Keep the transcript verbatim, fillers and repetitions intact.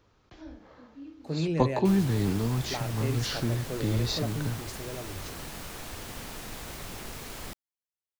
Спокойной ночи, малыши, песенка.